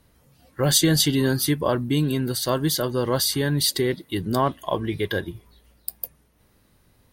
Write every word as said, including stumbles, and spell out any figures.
Russian citizenship or being in the service of the Russian state is not obligatory.